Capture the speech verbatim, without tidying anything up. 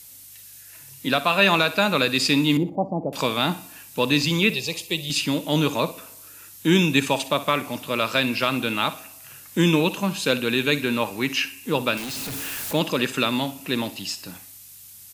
Il apparaît en latin dans la décennie mille trois cent quatre-vingts pour désigner des expéditions en Europe, une des forces papales contre la reine Jeanne de Naples, une autre, celle de l'évêque de Norwich, urbaniste, contre les flamands clémentistes.